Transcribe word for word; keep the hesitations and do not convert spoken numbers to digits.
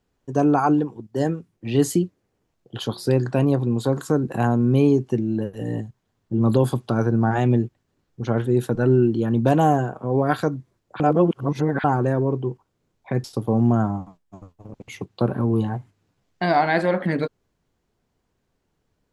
ده اللي علم قدام جيسي الشخصية التانية في المسلسل أهمية ال- النظافة بتاعة المعامل، مش عارف ايه. فده ال- يعني بنى، هو أخد احنا برضه مش عليها برضه حتة، فهم شطار قوي يعني. انا أنا عايز اقول لك ان ده